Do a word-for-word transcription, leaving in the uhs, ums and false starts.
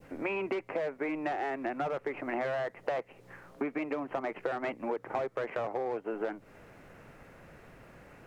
Me and Dick have been, and another fisherman here, Art Stack, we've been doing some experimenting with high pressure hoses and